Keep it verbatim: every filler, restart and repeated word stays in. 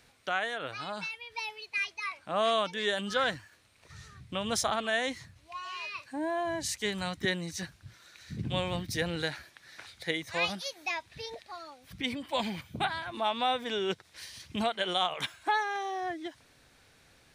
Tiger, huh? Very, very tiger. Oh, do you enjoy? Nôm nó sợ này. Ah, cái nào tiền gì chứ? Mua bom chén là thấy thôi. I eat the ping pong. Ping pong. Mama will not allowed.